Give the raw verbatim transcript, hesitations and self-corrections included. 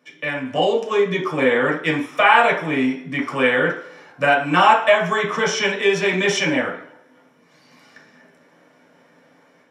and boldly declared, emphatically declared, that not every Christian is a missionary.